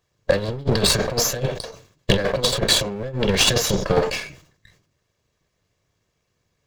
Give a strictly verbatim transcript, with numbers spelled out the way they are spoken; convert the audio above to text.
La limite de ce concept est la construction même du châssis coque.